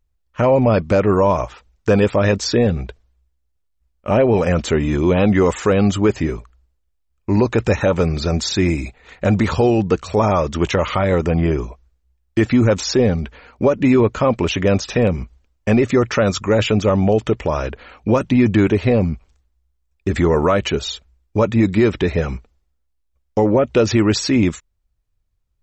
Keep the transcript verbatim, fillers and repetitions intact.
How am I better off than if I had sinned? I will answer you and your friends with you. Look at the heavens and see, and behold the clouds which are higher than you. If you have sinned, what do you accomplish against him? And if your transgressions are multiplied, what do you do to him? If you are righteous, what do you give to him? Or what does he receive